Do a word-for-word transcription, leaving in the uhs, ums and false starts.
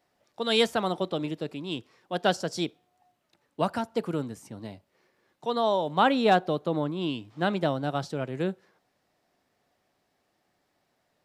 このイエス様のことを見るときに私たち分かってくるんですよね。このマリアと共に涙を流しておられる